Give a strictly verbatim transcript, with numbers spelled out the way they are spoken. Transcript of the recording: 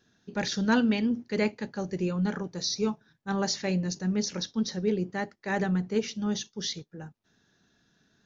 I personalment crec que caldria una rotació en les feines de més responsabilitat que ara mateix no és possible.